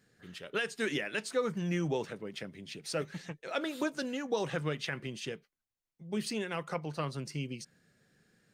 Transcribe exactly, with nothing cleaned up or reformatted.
Let's do it. Yeah, let's go with new World Heavyweight Championship. So, I mean, with the new World Heavyweight Championship, we've seen it now a couple of times on T V.